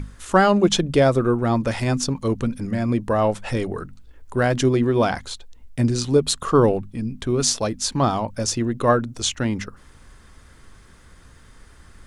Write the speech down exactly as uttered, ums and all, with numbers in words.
frown which had gathered around the handsome, open, and manly brow of Hayward gradually relaxed, and his lips curled into a slight smile as he regarded the stranger.